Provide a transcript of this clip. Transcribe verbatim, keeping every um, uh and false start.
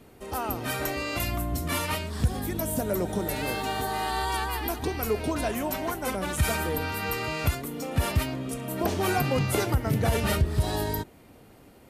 Ah. Kina sala lokola yo. Nakoma lokola yo mwana na nzambe. Bokola motema na ngai.